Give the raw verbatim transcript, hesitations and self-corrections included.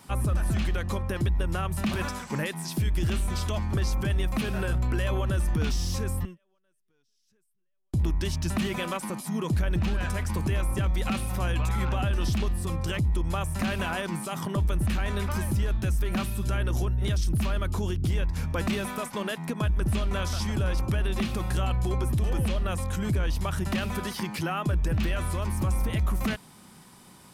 Assanzüge, da kommt er mit nem Namensbit und hält sich für gerissen. Stoppt mich, wenn ihr findet, Blair One ist beschissen. Du dichtest dir gern was dazu, doch keinen guten Text, doch der ist ja wie Asphalt. Überall nur Schmutz und Dreck, du machst keine halben Sachen, ob wenn's keinen interessiert. Deswegen hast du deine Runden ja schon zweimal korrigiert. Bei dir ist das noch nett gemeint mit Sonderschüler. Ich battle dich doch grad, wo bist du besonders klüger? Ich mache gern für dich Reklame, denn wer sonst, was für Ecofriend